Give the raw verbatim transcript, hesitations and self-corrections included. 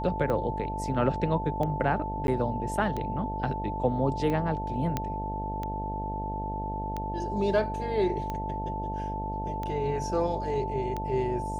pero ok, si no los tengo que comprar, ¿de dónde salen, no? ¿De cómo llegan al cliente? Pues mira que, que eso eh, eh, es